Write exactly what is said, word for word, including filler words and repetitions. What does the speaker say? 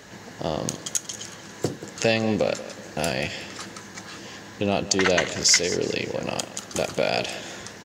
um, thing, but I did not do that because they really were not that bad.